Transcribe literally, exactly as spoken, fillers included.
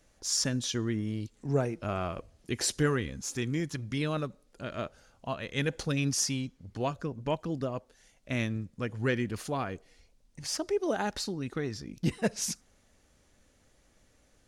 sensory right. uh, experience. They needed to be on a uh, uh, in a plane seat, buckled, buckled up, and like ready to fly. Some people are absolutely crazy. Yes.